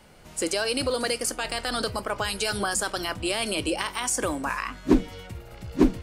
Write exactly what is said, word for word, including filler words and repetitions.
Sejauh ini belum ada kesepakatan untuk memperpanjang masa pengabdiannya di A S Roma.